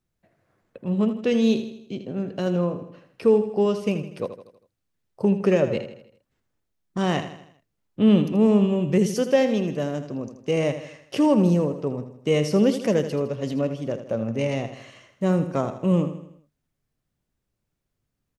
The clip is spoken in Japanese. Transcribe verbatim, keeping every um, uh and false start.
もう本当に、いうんあの、強行選挙、コンクラベ。はい。うん、もう、もうベストタイミングだなと思って、今日見ようと思って、その日からちょうど始まる日だったので、なんか、うん。